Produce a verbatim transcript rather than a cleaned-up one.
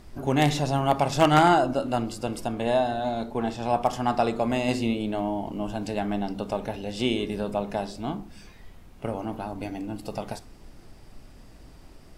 Coneixes en una persona, doncs, doncs també coneixes a la persona tal i com és i, i no, no senzillament en tot el que has llegit i tot el que has, no? Però bueno, clar, òbviament doncs, tot el que has